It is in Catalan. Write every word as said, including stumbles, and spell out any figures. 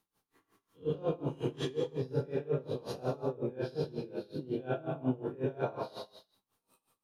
La construcció és de pedra traçada de diverses mides, lligada amb morter de calç.